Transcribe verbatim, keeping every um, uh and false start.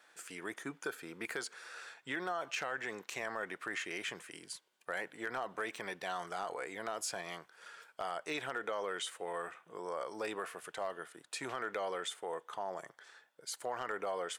fee, recoup the fee, because you're not charging camera depreciation fees, right? You're not breaking it down that way. You're not saying uh, eight hundred dollars for uh, labor for photography, two hundred dollars for calling, it's four hundred dollars